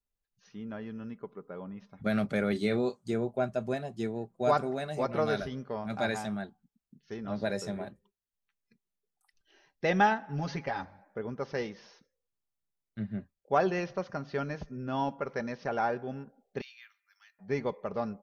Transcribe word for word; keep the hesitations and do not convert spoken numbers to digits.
Sí, no hay un único protagonista. Bueno, pero llevo, llevo ¿cuántas buenas? Llevo cuatro Cuat- buenas y una Cuatro de mala. cinco, Me parece ajá. mal. Sí, no, Me parece súper bien. mal. Tema, música. Pregunta seis. Ujú. ¿Cuál de estas canciones no pertenece al álbum Trigger? Digo, perdón,